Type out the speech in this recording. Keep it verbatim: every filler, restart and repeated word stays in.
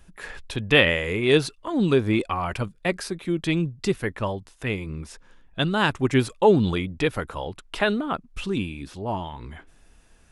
today is only the art of executing difficult things, and that which is only difficult cannot please long.